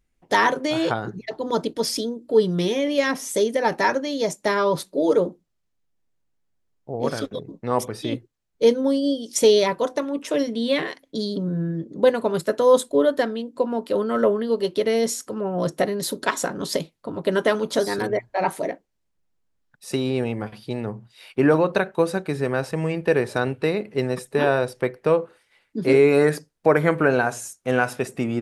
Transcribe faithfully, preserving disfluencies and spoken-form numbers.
Tarde, Ajá. ya como tipo cinco y media, seis de la tarde y ya está oscuro. Eso Órale. No, pues sí, sí. es muy, se acorta mucho el día y mm, bueno, como está todo oscuro, también como que uno lo único que quiere es como estar en su casa, no sé, como que no te da muchas ganas de Sí. estar afuera. Sí, me imagino. Y luego otra cosa que se me hace muy interesante en este ¿Ah? aspecto Ujú. es, por ejemplo, en las, en las festividades.